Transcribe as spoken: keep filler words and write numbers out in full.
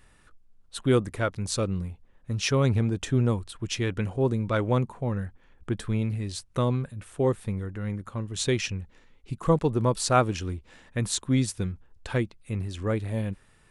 squealed the captain suddenly, and showing him the two notes which he had been holding by one corner between his thumb and forefinger during the conversation, he crumpled them up savagely and squeezed them tight in his right hand.